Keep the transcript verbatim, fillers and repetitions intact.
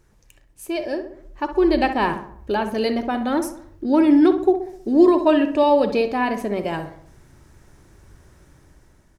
C E hakkunde Dakar place de l'indépendance woni nokku wuro hollitowo jeytare Sénégal